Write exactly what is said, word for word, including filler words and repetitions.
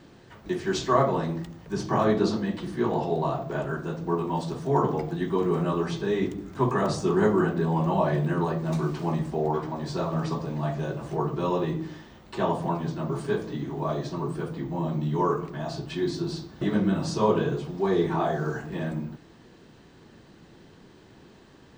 If you're struggling, this probably doesn't make you feel a whole lot better that we're the most affordable, but you go to another state, go across the river into Illinois, and they're like number twenty-four, twenty-seven or something like that in affordability. California's number fifty, Hawaii's number fifty-one, New York, Massachusetts, even Minnesota is way higher in